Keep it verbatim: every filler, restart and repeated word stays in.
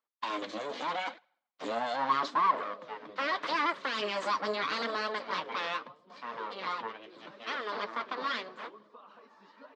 And if you do that, you almost follow. How terrifying is it when you're in a moment like that? You're like, I don't know my fucking lines.